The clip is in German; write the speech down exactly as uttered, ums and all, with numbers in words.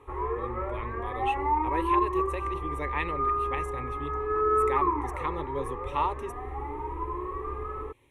Und dann war das schon. Aber ich hatte tatsächlich, wie gesagt, eine und ich weiß gar nicht wie, das kam, das kam dann über so Partys.